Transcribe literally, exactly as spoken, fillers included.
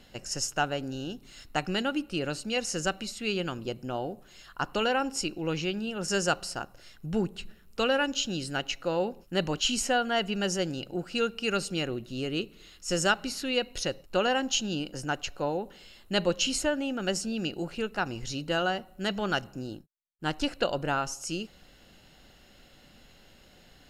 k sestavení, tak jmenovitý rozměr se zapisuje jenom jednou a toleranci uložení lze zapsat buď toleranční značkou nebo číselné vymezení úchylky rozměru díry se zapisuje před toleranční značkou nebo číselnými mezními úchylkami hřídele nebo nad ní. Na těchto obrázcích